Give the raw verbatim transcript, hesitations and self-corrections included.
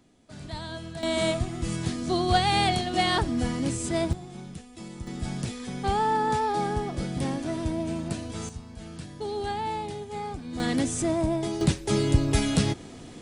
Otra vez vuelve a amanecer. Oh, otra vez vuelve a amanecer.